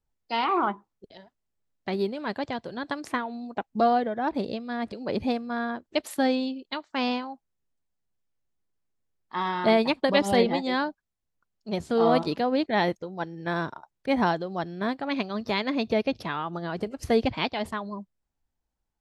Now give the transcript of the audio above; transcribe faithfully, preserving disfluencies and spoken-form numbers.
cá thôi. Dạ. Tại vì nếu mà có cho tụi nó tắm xong tập bơi rồi đó thì em uh, chuẩn bị thêm uh, Pepsi, áo phao. À, Ê, nhắc tới Pepsi mới nhớ ngày xưa ờ. chị có biết là tụi mình uh, cái thời tụi mình uh, có mấy thằng con trai nó hay chơi cái trò mà ngồi trên Pepsi cái thả trôi sông không?